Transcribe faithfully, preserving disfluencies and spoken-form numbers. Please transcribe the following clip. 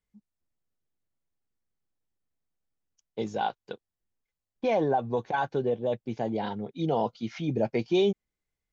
Esatto. Chi è l'avvocato del rap italiano? Inoki, Fibra, Pechegno.